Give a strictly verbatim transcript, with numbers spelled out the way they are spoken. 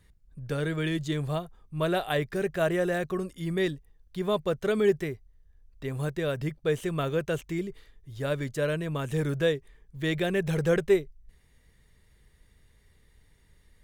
दर वेळी जेव्हा मला आयकर कार्यालयाकडून ईमेल किंवा पत्र मिळते, तेव्हा ते अधिक पैसे मागत असतील या विचाराने माझे हृदय वेगाने धडधडते.